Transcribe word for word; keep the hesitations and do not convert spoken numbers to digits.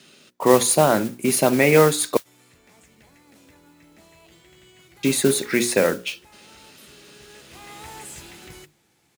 Crozan is a major scholar of Jesus research.